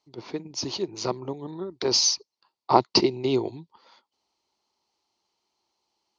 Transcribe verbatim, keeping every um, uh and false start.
befinden sich in Sammlungen des Athenäum.